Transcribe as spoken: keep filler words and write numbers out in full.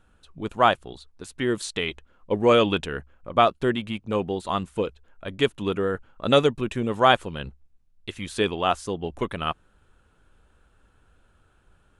with rifles, the spear of state, a royal litter, about thirty geek nobles on foot, a gift litterer, another platoon of riflemen, if you say the last syllable quick enough.